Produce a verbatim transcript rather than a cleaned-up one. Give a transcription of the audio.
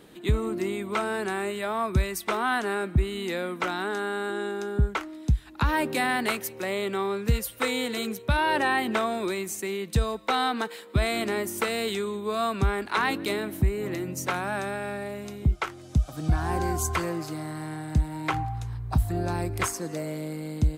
You're the one I always wanna be around. I can't explain all these feelings, but I know it's a dopamine. When I say you were mine, I can feel inside. Of a night is still young, I feel like yesterday.